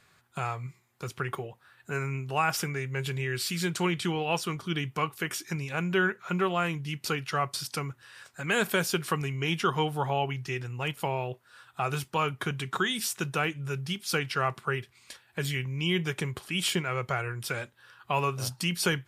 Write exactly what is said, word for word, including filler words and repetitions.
Um, that's pretty cool. And then the last thing they mentioned here is Season twenty-two will also include a bug fix in the under underlying deep slate drop system that manifested from the major overhaul we did in Lightfall. Uh, this bug could decrease the, di- the deep sight drop rate as you neared the completion of a pattern set. Although this yeah. deep sight